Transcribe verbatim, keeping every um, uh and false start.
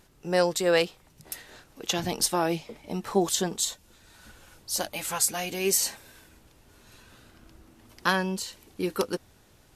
mildewy, which I think is very important, certainly for us ladies. And you've got the